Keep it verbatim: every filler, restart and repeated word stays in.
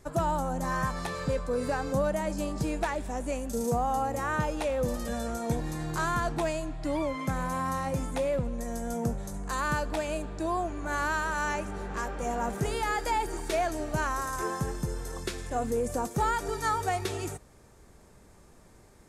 agora. Depois do amor a gente vai fazendo hora. E eu não aguento mais, eu não aguento mais. A tela fria desse celular, só ver sua foto não vai me